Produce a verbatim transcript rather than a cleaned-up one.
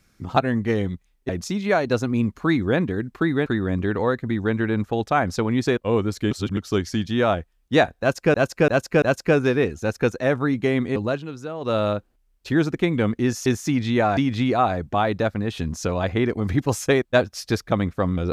modern game. C G I doesn't mean pre-rendered, pre-rendered, or it can be rendered in full time. So when you say, oh, this game looks like C G I, yeah, that's cause that's cause that's cause that's cause it is. That's cause every game in Legend of Zelda Tears of the Kingdom is is C G I, C G I by definition. So I hate it when people say that's just coming from a